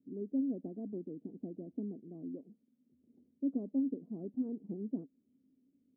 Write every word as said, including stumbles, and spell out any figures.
李根為大家報道詳細嘅新聞內容。一個邦迪海灘恐襲